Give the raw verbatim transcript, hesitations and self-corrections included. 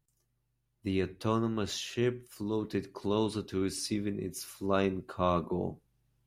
The autonomous ship floated closer to receiving its flying cargo.